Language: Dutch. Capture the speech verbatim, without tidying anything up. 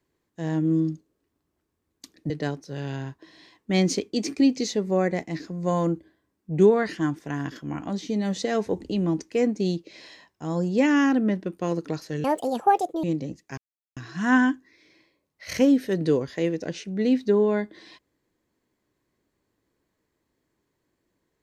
Um, dat uh, mensen iets kritischer worden en gewoon door gaan vragen. Maar als je nou zelf ook iemand kent die al jaren met bepaalde klachten loopt en je hoort het nu en je denkt, aha, geef het door. Geef het alsjeblieft door.